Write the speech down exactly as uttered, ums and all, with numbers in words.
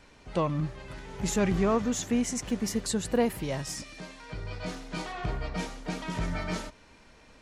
των, της οργιώδους φύσης και της εξωστρέφειας.